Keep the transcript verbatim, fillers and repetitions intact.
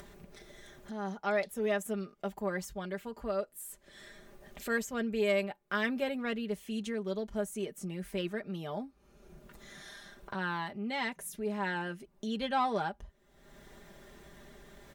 Uh, all right, so we have some, of course, wonderful quotes. First one being, I'm getting ready to feed your little pussy its new favorite meal. Uh, next, we have, eat it all up.